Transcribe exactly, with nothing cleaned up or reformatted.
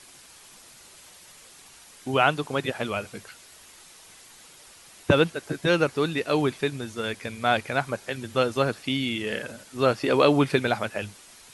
وعنده كوميديا حلوه على فكره. طب انت ت- تقدر تقول لي اول فيلم ز- كان مع كان احمد حلمي ظا- ظاهر فيه ظاهر فيه او اول فيلم لاحمد حلمي؟